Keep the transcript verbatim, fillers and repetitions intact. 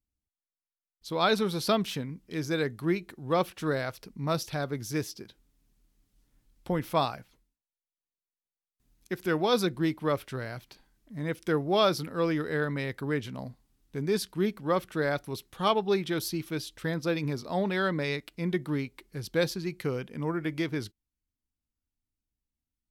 So Eisler's assumption is that a Greek rough draft must have existed. Point five. If there was a Greek rough draft, and if there was an earlier Aramaic original, then this Greek rough draft was probably Josephus translating his own Aramaic into Greek as best as he could in order to give his